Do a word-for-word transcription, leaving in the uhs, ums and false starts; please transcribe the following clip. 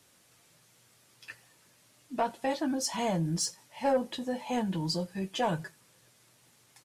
But Fatima's hands held to the handles of her jug.